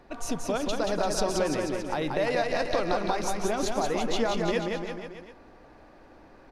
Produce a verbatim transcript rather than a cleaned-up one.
Participantes da redação do Enem, a ideia é tornar mais transparente a metodologia.